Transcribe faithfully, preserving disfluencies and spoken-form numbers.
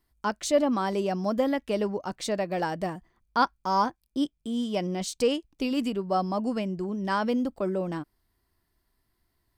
ಅಕ್ಷರಮಾಲೆಯ ಮೊದಲ ಕೆಲವು ಅಕ್ಷರಗಳಾದ ಅ ಆ ಇ ಈ ಯನ್ನಷ್ಟೇ ತಿಳಿದಿರುವ ಮಗುವೆಂದು ನಾವೆಂದುಕೊಳ್ಳೋಣ.